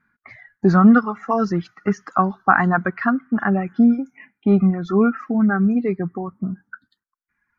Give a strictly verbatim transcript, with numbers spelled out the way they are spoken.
Besondere Vorsicht ist auch bei einer bekannten Allergie gegen Sulfonamide geboten.